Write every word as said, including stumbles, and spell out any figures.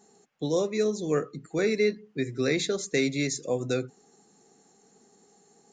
Pluvials were equated with glacial stages of the